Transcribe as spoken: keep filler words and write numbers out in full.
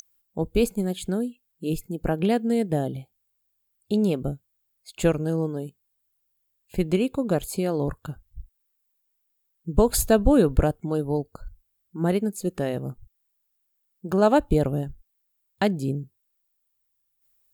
У песни ночной есть непроглядные дали и небо с черной луной. Федерико Гарсиа Лорка. Бог с тобою, брат мой волк. Марина Цветаева. Глава первая. Один.